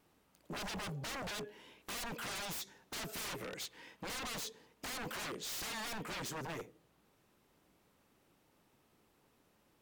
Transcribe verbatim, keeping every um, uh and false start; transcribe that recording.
with abundant increase of favors. Notice increase. Say increase with me.